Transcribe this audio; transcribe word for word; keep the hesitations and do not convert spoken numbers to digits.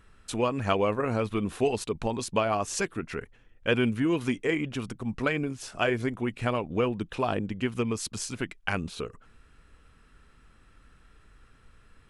This one, however, has been forced upon us by our secretary, and in view of the age of the complainants, I think we cannot well decline to give them a specific answer.